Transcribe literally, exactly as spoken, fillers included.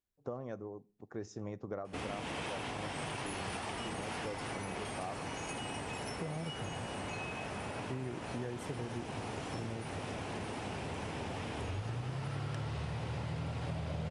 montanha do, do crescimento gra- do gráfico do crescimento que é disponibilizado. Claro, cara. E, e aí você vai ver.